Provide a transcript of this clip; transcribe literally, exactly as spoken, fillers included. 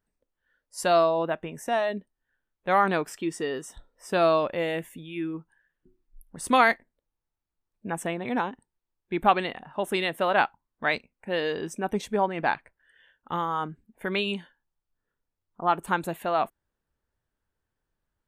So that being said, there are no excuses. So if you were smart, I'm not saying that you're not, but you probably didn't, hopefully you didn't fill it out, right? Because nothing should be holding you back. Um, for me, a lot of times I fill out